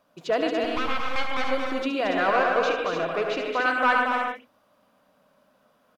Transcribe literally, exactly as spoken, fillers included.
विचारली पूण तुजी येणावळ अशी अनपेक्षीतपणान वाडली.